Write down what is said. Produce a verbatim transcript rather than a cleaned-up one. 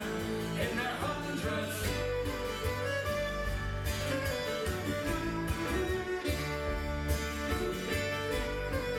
in their hundreds.